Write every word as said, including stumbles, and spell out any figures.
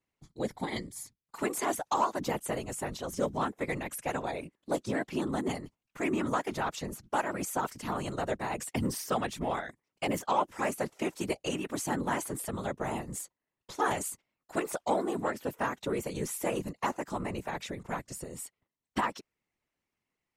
with Quince. Quince has all the jet-setting essentials you'll want for your next getaway, like European linen, premium luggage options, buttery soft Italian leather bags, and so much more. And is all priced at fifty to eighty percent less than similar brands. Plus, Quince only works with factories that use safe and ethical manufacturing practices. Pack